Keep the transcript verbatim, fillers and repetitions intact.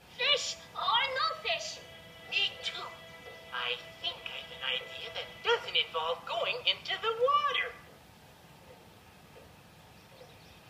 Fish or no fish? Me too. I think I have an idea that doesn't involve going into the water.